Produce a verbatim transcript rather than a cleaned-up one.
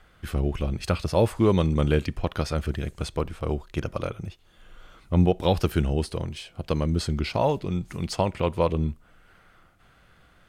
hochladen. Ich dachte das auch früher, man, man lädt die Podcasts einfach direkt bei Spotify hoch, geht aber leider nicht. Man braucht dafür einen Hoster und ich habe da mal ein bisschen geschaut und, und Soundcloud war dann